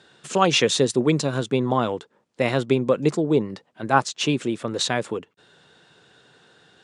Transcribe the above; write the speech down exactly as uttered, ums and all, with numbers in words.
Fleischer says the winter has been mild. There has been but little wind, and that's chiefly from the southward.